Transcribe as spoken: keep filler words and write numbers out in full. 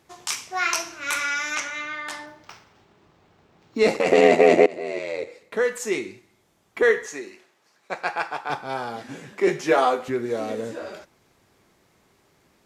Yay! Curtsy! Curtsy! Good job, Juliana.